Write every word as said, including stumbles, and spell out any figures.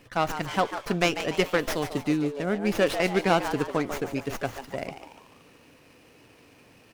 cast can help to make a difference or to do their own research in regards to the points that we discussed today.